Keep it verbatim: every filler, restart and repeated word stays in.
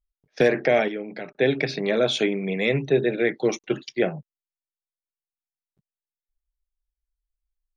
Cerca hay un cartel que señala su inminente de reconstrucción.